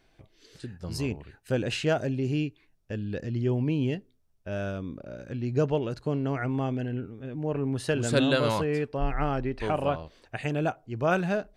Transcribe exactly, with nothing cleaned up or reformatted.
جدا زين ضروري. فالاشياء اللي هي اليوميه اللي قبل تكون نوعا ما من الامور المسلمه بسيطه عادي يتحرك، الحين لا يبالها